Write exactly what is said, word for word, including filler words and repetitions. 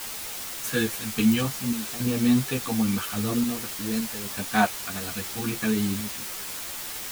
Se desempeñó simultáneamente como embajador no residente de Catar para la República de Yibuti.